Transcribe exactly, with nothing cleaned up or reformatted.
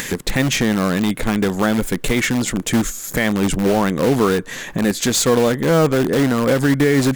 of tension or any kind of ramifications from two families warring over it, and it's just sort of like, oh, the, you know, every day is a